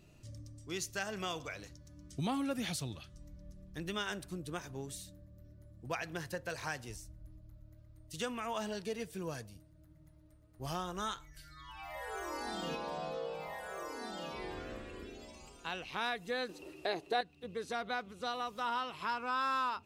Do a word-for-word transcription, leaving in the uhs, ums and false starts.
ويستاهل ما وقع له. وما هو الذي حصل له؟ عندما أنت كنت محبوس وبعد ما اهتدت الحاجز تجمعوا أهل القرية في الوادي وهاناك. الحاجز اهتدت بسبب زلطها الحراء.